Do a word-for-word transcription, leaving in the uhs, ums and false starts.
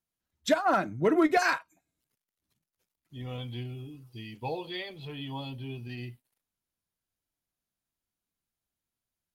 John, what do we got? You want to do the bowl games or you want to do the